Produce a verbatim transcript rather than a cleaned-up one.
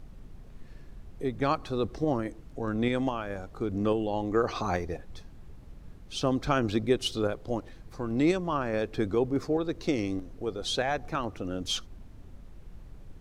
It got to the point where Nehemiah could no longer hide it. Sometimes it gets to that point. For Nehemiah to go before the king with a sad countenance